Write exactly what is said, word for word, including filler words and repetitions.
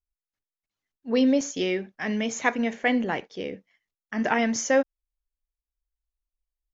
We miss you and miss having a friend like you, and I am so